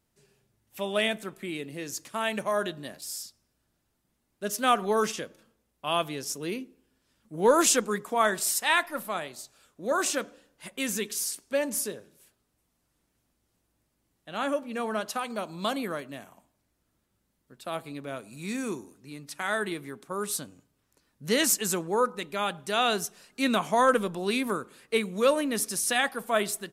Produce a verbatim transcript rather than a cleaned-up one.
philanthropy and his kind-heartedness. That's not worship, obviously. Worship requires sacrifice. Worship is expensive. And I hope you know we're not talking about money right now. We're talking about you, the entirety of your person. This is a work that God does in the heart of a believer, a willingness to sacrifice the